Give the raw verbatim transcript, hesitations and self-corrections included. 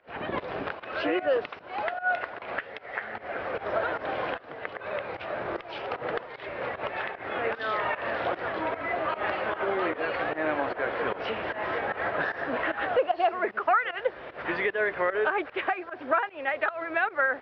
Jesus. I know. Holy, that man almost got killed. Jesus. I think I never recorded. Did you get that recorded? I, I was running. I don't remember.